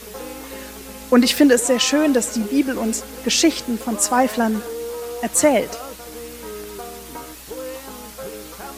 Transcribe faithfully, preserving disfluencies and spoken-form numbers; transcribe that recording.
Und ich finde es sehr schön, dass die Bibel uns Geschichten von Zweiflern erzählt.